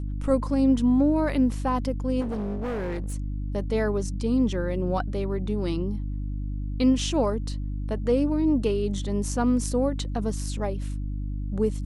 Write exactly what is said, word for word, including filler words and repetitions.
proclaimed more emphatically than words that there was danger in what they were doing. In short, that they were engaged in some sort of a strife, with